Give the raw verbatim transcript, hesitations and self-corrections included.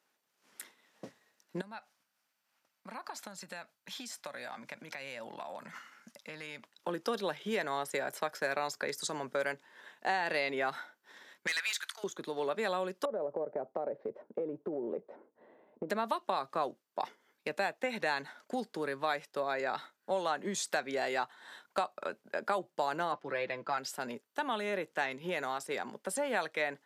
No mä rakastan sitä historiaa, mikä, mikä E U:lla on. Eli oli todella hieno asia, että Saksa ja Ranska istu saman pöydän ääreen ja meillä viisikymmentä-kuusikymmentäluvulla vielä oli todella korkeat tariffit, eli tullit. Niin tämä vapaa kauppa ja tämä tehdään kulttuurinvaihtoa ja ollaan ystäviä ja ka- kauppaa naapureiden kanssa, niin tämä oli erittäin hieno asia, mutta sen jälkeen